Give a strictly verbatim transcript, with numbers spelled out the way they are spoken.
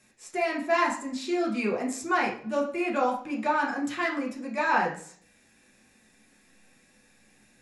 Stand fast and shield you, and smite, though Theodulf be gone untimely to the gods.